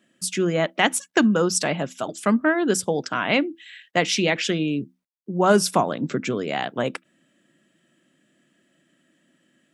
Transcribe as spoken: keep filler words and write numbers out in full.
Juliet, that's the most I have felt from her this whole time, that she actually was falling for Juliet. Like,